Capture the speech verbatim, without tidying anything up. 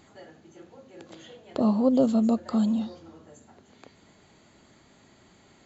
погода в абакане